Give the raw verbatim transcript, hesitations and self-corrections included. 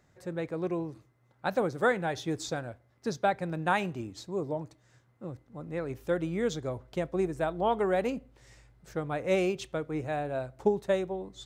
to make a little, I thought it was a very nice youth center. This is back in the nineties, Ooh, long, oh, well, nearly thirty years ago. Can't believe it's that long already. I'm sure my age, but we had uh, pool tables,